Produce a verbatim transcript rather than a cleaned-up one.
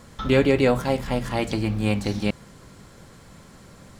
เดี๋ยวเดี๋ยวเดี๋ยวใครใครใครใจเย็นๆใจเย็น